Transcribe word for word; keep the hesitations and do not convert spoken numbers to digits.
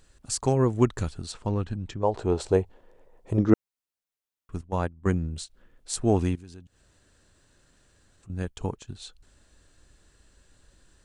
A score of woodcutters followed him tumultuously, in grey with wide brims, swarthy visaged from their torches.